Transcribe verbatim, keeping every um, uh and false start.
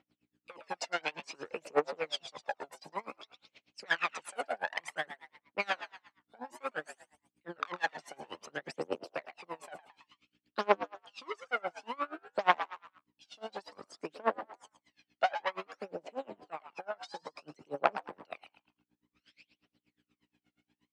and put her into, into a relationship that leads to marriage. So I had to say to her, I said, now, when you say this, I'm not just saying it to never say this, but to myself, um, she was so with you that she just wants to be friends. But when you clean with him, that you're actually looking to be away from her.